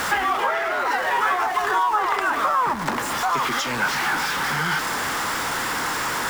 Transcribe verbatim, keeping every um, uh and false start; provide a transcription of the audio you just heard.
Pick your chin up.